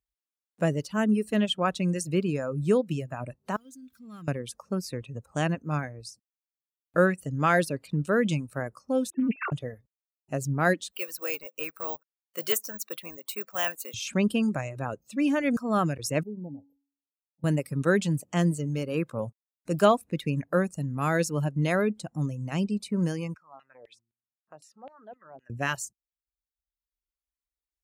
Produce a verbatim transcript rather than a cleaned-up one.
By the time you finish watching this video, you'll be about a thousand kilometers closer to the planet Mars. Earth and Mars are converging for a close encounter. As March gives way to April, the distance between the two planets is shrinking by about three hundred kilometers every minute. When the convergence ends in mid-April, the gulf between Earth and Mars will have narrowed to only ninety-two million kilometers, a small number on the vast